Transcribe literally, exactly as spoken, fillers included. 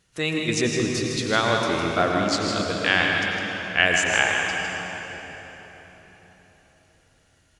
Thing is in potentiality by reason of an act, as act.